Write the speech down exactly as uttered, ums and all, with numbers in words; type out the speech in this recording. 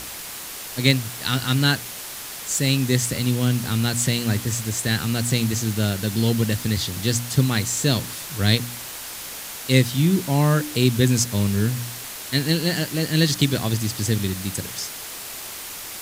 again, I, I'm not saying this to anyone. I'm not saying like this is the stat. I'm not saying this is the, the global definition. Just to myself, right? If you are a business owner, and, and, and let's just keep it obviously specifically to detailers.